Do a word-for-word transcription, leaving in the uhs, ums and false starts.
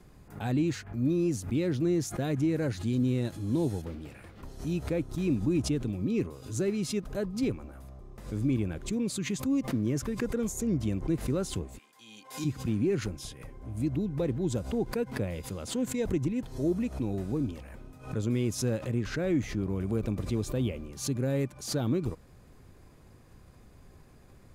а лишь неизбежная стадия рождения нового мира. И каким быть этому миру зависит от демонов. В мире Ноктюрн существует несколько трансцендентных философий, и их приверженцы ведут борьбу за то, какая философия определит облик нового мира. Разумеется, решающую роль в этом противостоянии сыграет сам игрок.